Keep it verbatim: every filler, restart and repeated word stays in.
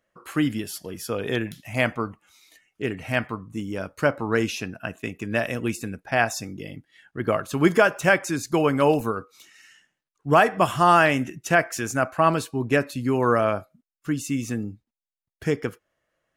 previously. So it had hampered, it had hampered the uh, preparation, I think, in that, at least in the passing game regard. So we've got Texas going over. Right behind Texas, and I promise we'll get to your uh, preseason pick of